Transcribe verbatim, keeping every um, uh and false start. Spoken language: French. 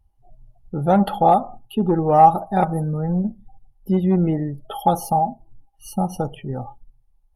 vingt-trois quai de Loire Hervé Mun, dix-huit mille trois cents Saint-Satur